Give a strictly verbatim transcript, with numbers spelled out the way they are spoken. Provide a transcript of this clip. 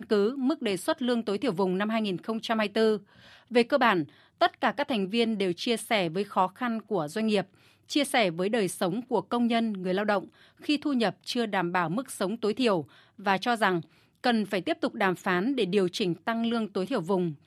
cứ mức đề xuất lương tối thiểu vùng năm hai nghìn không trăm hai mươi tư. Về cơ bản, tất cả các thành viên đều chia sẻ với khó khăn của doanh nghiệp, chia sẻ với đời sống của công nhân, người lao động khi thu nhập chưa đảm bảo mức sống tối thiểu và cho rằng cần phải tiếp tục đàm phán để điều chỉnh tăng lương tối thiểu vùng